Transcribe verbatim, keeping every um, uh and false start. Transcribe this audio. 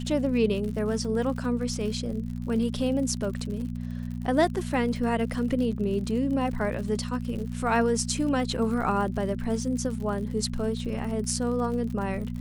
After the reading, there was a little conversation when he came and spoke to me. I let the friend who had accompanied me do my part of the talking, for I was too much overawed by the presence of one whose poetry I had so long admired